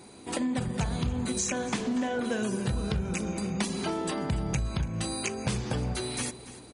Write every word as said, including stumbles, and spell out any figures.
And I find it's another world.